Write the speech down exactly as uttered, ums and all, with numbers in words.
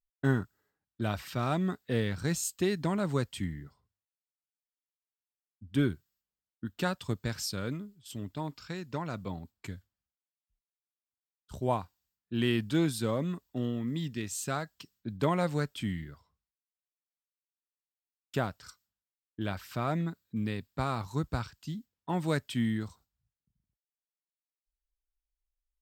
un. La femme est restée dans la voiture. deux. Quatre personnes sont entrées dans la banque. trois. Les deux hommes ont mis des sacs dans la voiture. quatre. La femme n'est pas repartie en voiture.